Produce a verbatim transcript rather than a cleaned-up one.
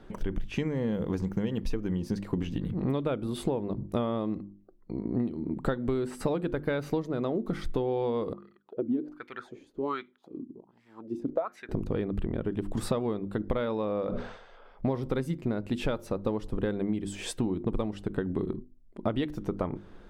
некоторые причины возникновения псевдомедицинских убеждений. Ну да, безусловно. Как бы социология такая сложная наука, что объект, который существует в диссертации там, твоей, например, или в курсовой, он, как правило, может разительно отличаться от того, что в реальном мире существует. Ну, потому что как бы объект — это там